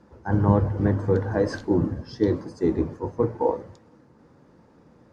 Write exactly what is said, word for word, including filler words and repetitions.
And North Medford High School shared the stadium for football.